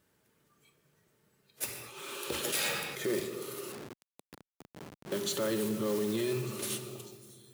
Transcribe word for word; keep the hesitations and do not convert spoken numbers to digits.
Okay. Next item going in.